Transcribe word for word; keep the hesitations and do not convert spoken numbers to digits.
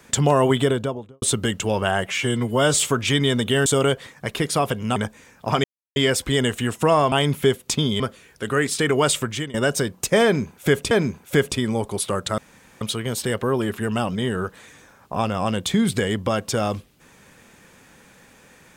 Tomorrow we get a double dose of Big twelve action. West Virginia and the Minnesota that kicks off at nine on E S P N. If you're from nine fifteen, the great state of West Virginia, that's a ten fifteen local start time. So you're going to stay up early if you're a Mountaineer on a, on a Tuesday. But uh,